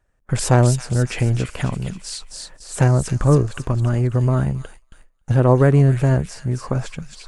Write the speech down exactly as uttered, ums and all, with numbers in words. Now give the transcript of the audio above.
her silence and her change of countenance, silence imposed upon my eager mind, that had already in advance new questions.